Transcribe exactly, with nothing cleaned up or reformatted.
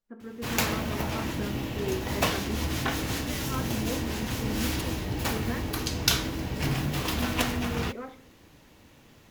Essa proteção ela estava passando por essa bicha. Nossa, meu Deus, né? E eu acho que